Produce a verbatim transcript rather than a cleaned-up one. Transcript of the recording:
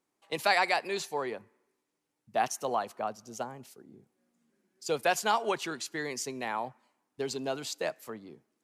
In fact, I got news for you. That's the life God's designed for you. So if that's not what you're experiencing now, there's another step for you.